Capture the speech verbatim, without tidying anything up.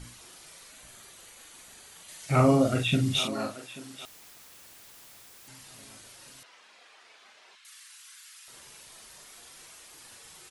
Hava açılmış.